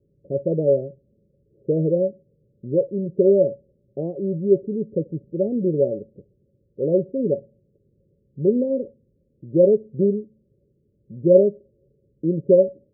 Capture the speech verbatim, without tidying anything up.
kasabaya, şehre ve ülkeye aidiyetini pekiştiren bir varlıktır. Dolayısıyla bunlar gerek dil, gerek ülke,